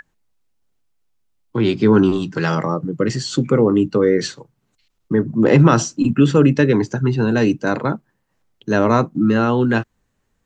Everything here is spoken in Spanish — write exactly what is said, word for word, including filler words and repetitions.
Oye, qué bonito, la verdad. Me parece súper bonito eso. Me- es más, incluso ahorita que me estás mencionando la guitarra, la verdad me ha dado una